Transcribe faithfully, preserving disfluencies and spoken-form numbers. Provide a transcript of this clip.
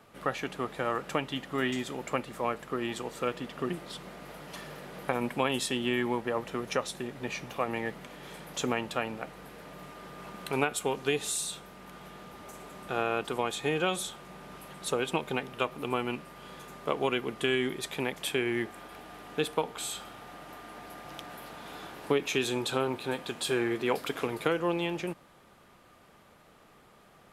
pressure to occur at twenty degrees or twenty-five degrees or thirty degrees. And my E C U will be able to adjust the ignition timing to maintain that. And that's what this uh, device here does. So it's not connected up at the moment, but what it would do is connect to this box, which is in turn connected to the optical encoder on the engine.